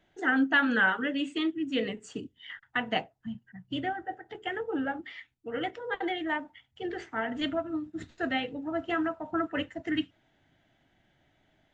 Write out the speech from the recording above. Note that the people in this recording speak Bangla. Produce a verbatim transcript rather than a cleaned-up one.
জানতাম না, আমরা রিসেন্টলি জেনেছি। আর দেখ ভাই, ফাঁকি দেওয়ার ব্যাপারটা কেন বললাম, বললে তো আমাদেরই লাভ, কিন্তু স্যার যেভাবে মুখস্থ দেয় ওভাবে কি আমরা কখনো পরীক্ষাতে লিখ